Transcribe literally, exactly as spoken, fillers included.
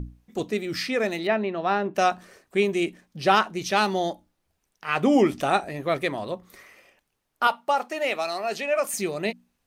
potevi uscire negli anni novanta, quindi già diciamo adulta in qualche modo, appartenevano a una generazione